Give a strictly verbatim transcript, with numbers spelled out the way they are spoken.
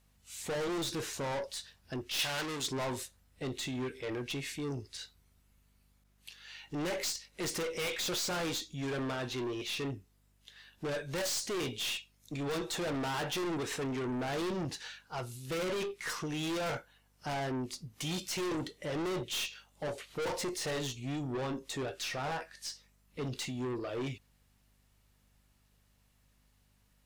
follows the thought and channels love into your energy field. Next is to exercise your imagination. Now at this stage, you want to imagine within your mind a very clear and detailed image of what it is you want to attract into your life.